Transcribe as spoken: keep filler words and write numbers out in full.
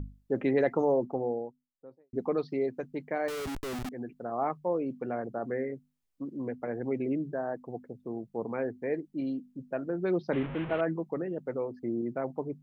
Yo quisiera como, como, no sé, yo conocí a esta chica en, en- en el trabajo y pues la verdad me, me parece muy linda, como que su forma de ser y, y tal vez me gustaría intentar algo con ella, pero sí da un poquito